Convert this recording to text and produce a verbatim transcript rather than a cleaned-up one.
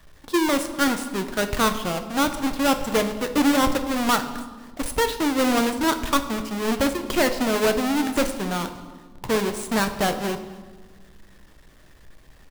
You most earnestly, Kartasha, not to interrupt again with your idiotic remarks, especially when one is not talking to you and doesn't care to know whether you exist or not, Kolya snapped at you.